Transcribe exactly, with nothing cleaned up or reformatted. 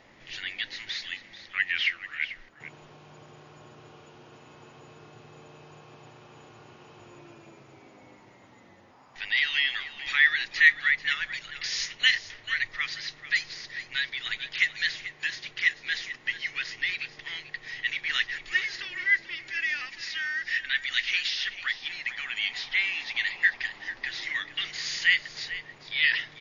So then get some sleep. I guess you're right. If an alien or pirate attacked right now, I'd be like slap right across his face. And I'd be like, you can't mess with this, you can't mess with the U S Navy, punk. And he'd be like, please don't hurt me, petty officer. And I'd be like, hey, shipwreck, you need to go to the exchange and get a haircut, because you are unsat. Yeah.